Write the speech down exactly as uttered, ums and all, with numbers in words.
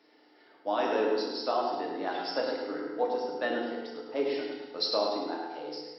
Why, though, was it started in the anaesthetic room? What is the benefit to the patient of starting that case